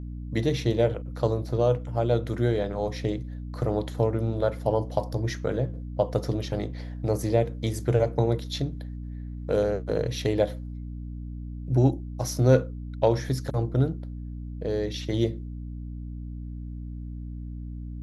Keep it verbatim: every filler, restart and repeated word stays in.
Bir de şeyler, kalıntılar hala duruyor yani, o şey krematoryumlar falan patlamış böyle. Patlatılmış, hani Naziler iz bırakmamak için e, şeyler. Bu aslında Auschwitz kampının e, şeyi